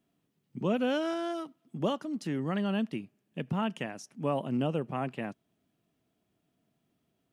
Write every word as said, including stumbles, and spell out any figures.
What up? Welcome to Running on Empty, a podcast. Well, another podcast.